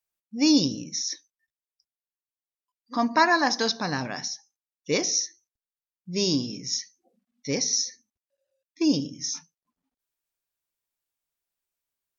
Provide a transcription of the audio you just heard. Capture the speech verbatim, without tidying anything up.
these. Compara las dos palabras. This, these. This, these.